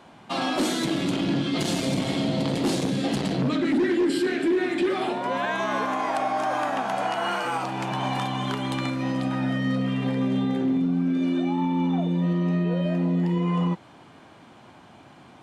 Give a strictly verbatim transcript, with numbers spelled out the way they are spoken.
Let me hear you, San Diego!